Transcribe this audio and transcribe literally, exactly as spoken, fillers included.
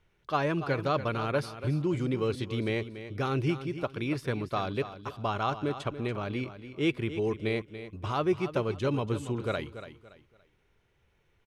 قائم کردہ بنارس ہندو یونیورسٹی میں گاندھی کی تقریر سے متعلق اخبارات میں چھپنے والی ایک رپورٹ نے بھاوے کی توجہ مبذول کرائی۔